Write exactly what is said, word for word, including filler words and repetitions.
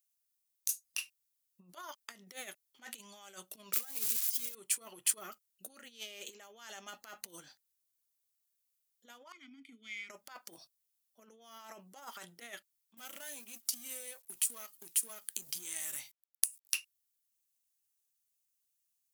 Bok adek ma kingolo kun rangigi tye ocwak ocwak gurye i lawala ma papul lawala ma kiwero papul olworo bok adek ma rangigi tye ocwak ocwak i dyere.